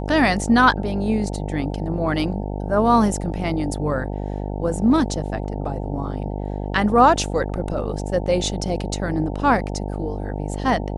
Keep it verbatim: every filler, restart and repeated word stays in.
Clarence, not being used to drink in the morning, though all his companions were, was much affected by the wine, and Rochfort proposed that they should take a turn in the park to cool Hervey's head.